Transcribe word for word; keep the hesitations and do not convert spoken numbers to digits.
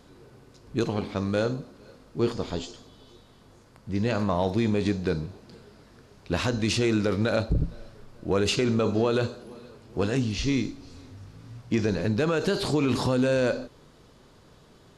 يروح الحمام ويقضي حاجته. دي نعمة عظيمة جدا، لا حد شايل درنقة ولا شايل مبولة ولا أي شيء. إذن عندما تدخل الخلاء